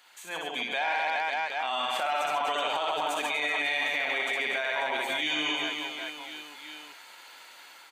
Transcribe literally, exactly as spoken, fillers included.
And then we'll be back. Um, shout out to my brother Huck once again, man. Can't wait to get back on with you.